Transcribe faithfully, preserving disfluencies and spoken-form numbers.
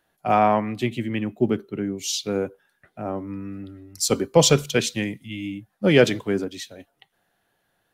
Um, dzięki w imieniu Kuby, który już um, sobie poszedł wcześniej i no i ja dziękuję za dzisiaj.